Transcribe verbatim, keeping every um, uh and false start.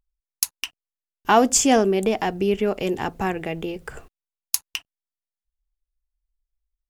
Auchiel mede abiriyo en apar gadek.